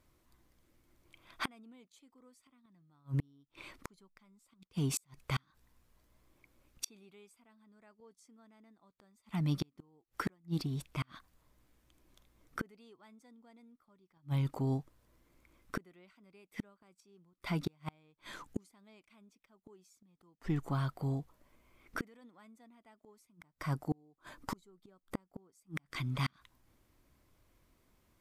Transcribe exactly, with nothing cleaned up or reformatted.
하나님을 최고로 사랑하는 마음이 부족한 상태에 있었다. 진리를 사랑하노라고 증언하는 어떤 사람에게도 그런 일이 있다. 그들이 완전과는 거리가 멀고 그들을 하늘에 들어가지 못하게 할 우상을 간직하고 있음에도 불구하고 그들은 완전하다고 생각하고 부족이 없다고 생각한다.